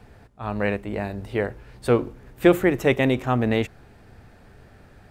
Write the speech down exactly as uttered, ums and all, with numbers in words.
um, right at the end here. So feel free to take any combination.